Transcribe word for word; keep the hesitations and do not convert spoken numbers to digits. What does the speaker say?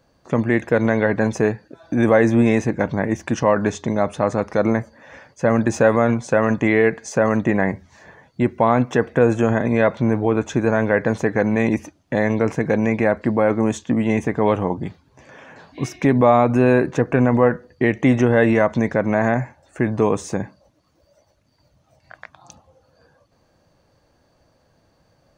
Complete करना है guidance से, रिवाइज़ भी यहीं से करना है। इसकी शॉर्ट लिस्टिंग आप साथ साथ कर लें। Seventy seven, seventy eight, seventy nine ये पांच चैप्टर्स जो हैं ये आपने बहुत अच्छी तरह गाइडेंस से करने, इस एंगल से करने कि आपकी बायोकेमिस्ट्री भी यहीं से कवर होगी। उसके बाद चैप्टर नंबर एटी जो है ये आपने करना है फिरदौस से।